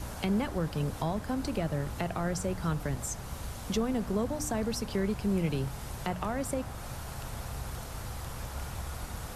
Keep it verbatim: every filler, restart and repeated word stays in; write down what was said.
and networking all come together at R S A Conference. Join a global cybersecurity community at R S A